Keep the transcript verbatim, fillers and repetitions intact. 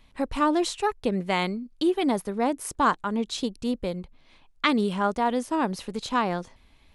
Her pallor struck him then, even as the red spot on her cheek deepened, and he held out his arms for the child.